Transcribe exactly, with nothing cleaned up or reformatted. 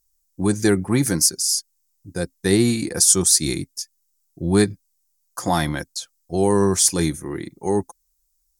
with their grievances that they associate with climate or slavery or